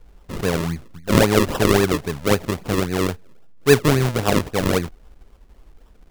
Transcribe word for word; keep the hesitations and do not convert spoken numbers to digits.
from Bravo Court at the Breakfast Theater, opening the house at like